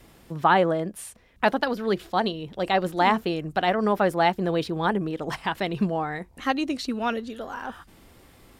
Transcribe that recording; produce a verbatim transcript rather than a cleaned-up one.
violence. I thought that was really funny. Like, I was laughing, but I don't know if I was laughing the way she wanted me to laugh anymore. How do you think she wanted you to laugh?